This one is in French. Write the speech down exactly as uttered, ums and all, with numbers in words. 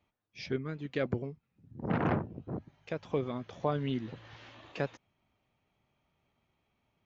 Chemin du Gabron, quatre-vingt-trois mille quatre cents